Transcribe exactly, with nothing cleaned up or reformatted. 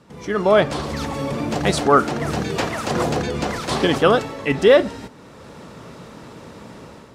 Shoot him, boy. Nice work. Gonna kill it? It did?